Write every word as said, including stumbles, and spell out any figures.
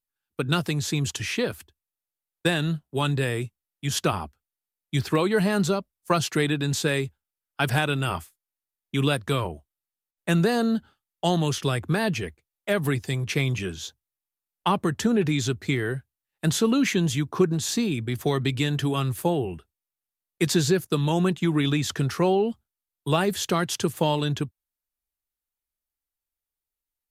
but nothing seems to shift. Then, one day, you stop. You throw your hands up, frustrated, and say, "I've had enough." You let go. And then, almost like magic, everything changes. Opportunities appear, and solutions you couldn't see before begin to unfold. It's as if the moment you release control, life starts to fall into